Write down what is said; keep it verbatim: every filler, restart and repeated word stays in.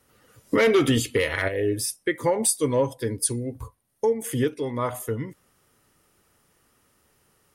Wenn du dich beeilst, bekommst du noch den Zug um Viertel nach fünf.